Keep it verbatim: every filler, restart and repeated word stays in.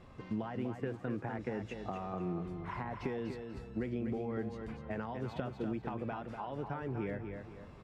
lighting system package, um, hatches, rigging boards, and all the stuff that we talk about all the time here.